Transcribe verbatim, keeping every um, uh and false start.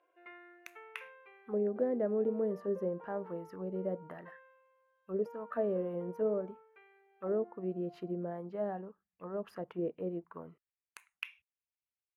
Mu Uganda mulimu ensozi empanvu eziwerera ddala. Olusooka ye Rwenzori, olwokubiri ye Kilimanjaro, olwokusatu ye Elgon.